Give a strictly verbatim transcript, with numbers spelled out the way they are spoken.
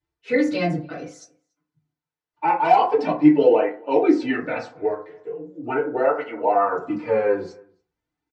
Here's Dan's advice. I, I often tell people, like, always do your best work wherever you are, because